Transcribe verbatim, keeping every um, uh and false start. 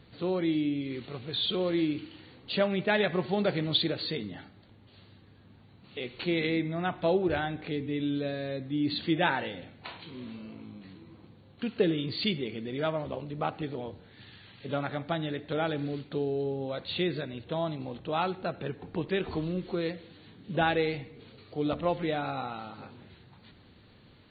professori, c'è un'Italia profonda che non si rassegna e che non ha paura anche del, di sfidare mh, tutte le insidie che derivavano da un dibattito e da una campagna elettorale molto accesa, nei toni, molto alta, per poter comunque dare con la propria